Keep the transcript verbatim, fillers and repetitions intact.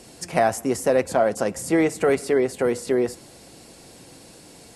cast, the aesthetics are, it's like serious story, serious story, serious